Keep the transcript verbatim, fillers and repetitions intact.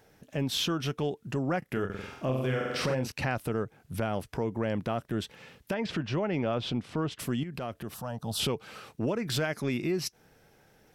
and surgical director of their transcatheter valve program. Doctors, thanks for joining us. And first for you, Doctor Frankel. So what exactly is